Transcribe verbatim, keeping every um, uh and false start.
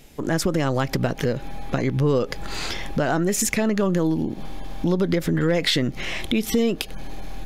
That's one thing I liked about the about your book. But um, this is kind of going a little, little bit different direction. Do you think